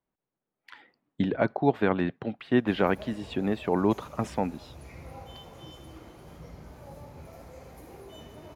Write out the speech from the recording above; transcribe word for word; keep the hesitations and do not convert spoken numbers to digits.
Il accourt vers les pompiers déjà réquisitionnés sur l'autre incendie.